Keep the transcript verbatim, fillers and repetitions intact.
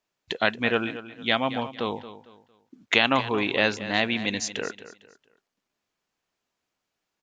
Admiral Yamamoto Ganohui as Navy Minister.